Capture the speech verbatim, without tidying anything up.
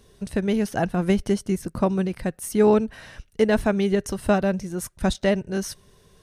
Und für mich ist einfach wichtig, diese Kommunikation in der Familie zu fördern, dieses Verständnis